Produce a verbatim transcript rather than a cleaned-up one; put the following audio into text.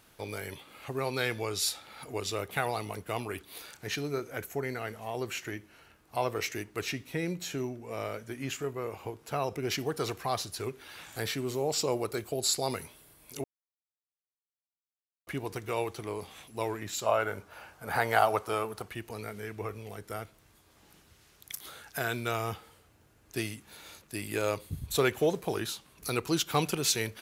name. Her real name was was uh, Caroline Montgomery, and she lived at forty-nine Olive Street, Oliver Street. But she came to uh, the East River Hotel because she worked as a prostitute, and she was also what they called slumming. People to go to the Lower East Side and and hang out with the with the people in that neighborhood and like that. And uh, the the uh, so they call the police, and the police come to the scene.